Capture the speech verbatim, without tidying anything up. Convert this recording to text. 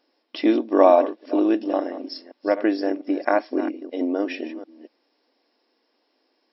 Two broad, fluid lines represent the athlete in motion.